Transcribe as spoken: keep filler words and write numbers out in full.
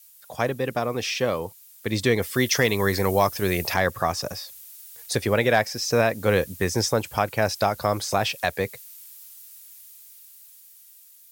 quite a bit about on the show, but he's doing a free training where he's going to walk through the entire process. So if you want to get access to that, go to businesslunchpodcast.com slash epic.